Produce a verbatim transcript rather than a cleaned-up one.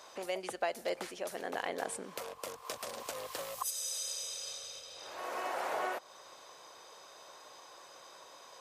wenn diese beiden Welten sich aufeinander einlassen.